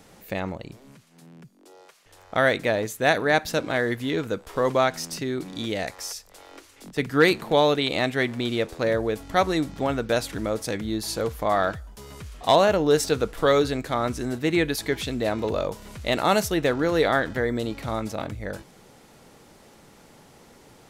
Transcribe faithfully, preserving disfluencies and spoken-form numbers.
family. Alright guys, that wraps up my review of the ProBox two E X. It's a great quality Android media player with probably one of the best remotes I've used so far. I'll add a list of the pros and cons in the video description down below, and honestly there really aren't very many cons on here.